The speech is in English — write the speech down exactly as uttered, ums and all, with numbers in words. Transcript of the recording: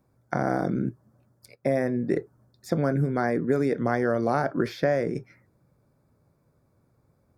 um, and someone whom I really admire a lot, Riche,